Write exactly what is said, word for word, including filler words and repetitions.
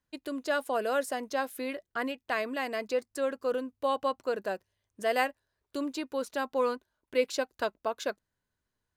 तुमी तुमच्या फॉलोअर्सांच्या फीड आनी टाईमलायनाचेर चड करून पॉप अप करतात जाल्यार तुमचीं पोस्टां पळोवन प्रेक्षक थकपाक शकतात.